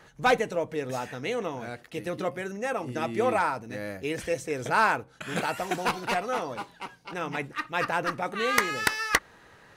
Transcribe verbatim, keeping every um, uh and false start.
Vai ter tropeiro lá também ou não? É, porque tem o tropeiro do Mineirão, que dá uma piorada, né? É. Eles terceirizaram, não tá tão bom como quero, não. Ué. Não, mas, mas tá dando pra comer ainda.